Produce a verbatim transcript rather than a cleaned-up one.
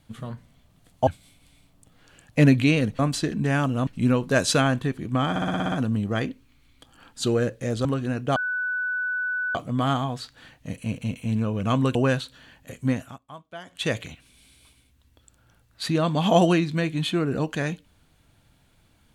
from. And again, I'm sitting down and I'm, you know, that scientific mind of me, right? So as I'm looking at Doctor Miles, and, and, and you know, and I'm looking west, man, I'm fact checking. See, I'm always making sure that, okay,